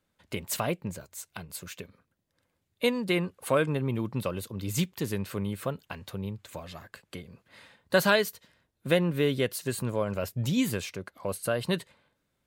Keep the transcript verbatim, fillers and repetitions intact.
den zweiten Satz anzustimmen. In den folgenden Minuten soll es um die siebte Sinfonie von Antonin Dvorak gehen. Das heißt, wenn wir jetzt wissen wollen, was dieses Stück auszeichnet,